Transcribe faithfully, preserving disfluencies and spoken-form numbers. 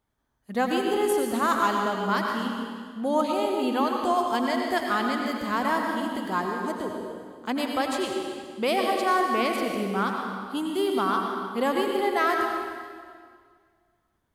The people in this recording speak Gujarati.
રવિન્દ્ર સુધા આલ્બમમાંથી મોહે નિરોંતો અનંત આનંદધારા ગીત ગાયું હતું અને પછી બે હજાર બે સુધીમાં હિન્દીમાં રવિન્દ્રનાથ